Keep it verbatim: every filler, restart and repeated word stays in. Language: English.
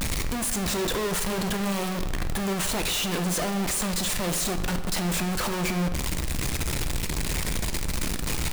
Instantly it all faded away, and the reflection of his own excited face looked up at him from the cauldron.